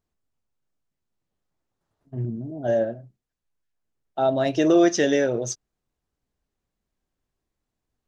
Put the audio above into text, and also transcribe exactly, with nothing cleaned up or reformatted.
Uhum, é. A mãe que lute ali, os